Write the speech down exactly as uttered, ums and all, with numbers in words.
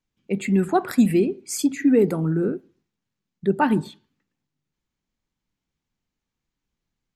est une voie privée située dans le de Paris.